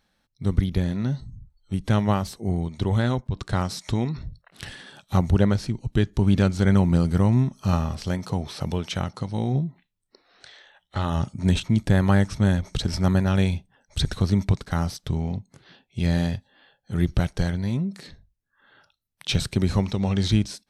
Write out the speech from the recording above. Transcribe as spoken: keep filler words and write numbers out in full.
Dobrý den, vítám vás u druhého podcastu a budeme si opět povídat s Renou Milgrom a s Lenkou Sabolčákovou. A dnešní téma, jak jsme předznamenali v předchozím podcastu, je repatterning. Česky bychom to mohli říct